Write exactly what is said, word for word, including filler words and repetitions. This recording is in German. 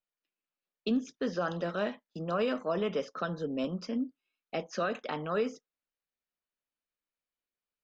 Insbesondere die neue Rolle des Konsumenten erzeugt ein neues